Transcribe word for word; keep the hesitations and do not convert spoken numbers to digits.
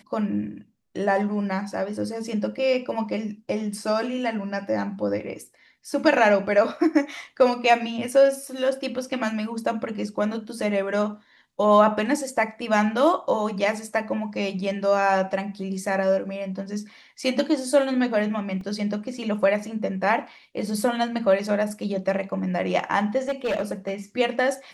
con la luna, ¿sabes? O sea, siento que como que el, el sol y la luna te dan poderes. Súper raro, pero como que a mí esos son los tipos que más me gustan porque es cuando tu cerebro o apenas se está activando o ya se está como que yendo a tranquilizar, a dormir. Entonces, siento que esos son los mejores momentos. Siento que si lo fueras a intentar, esas son las mejores horas que yo te recomendaría. Antes de que, o sea, te despiertas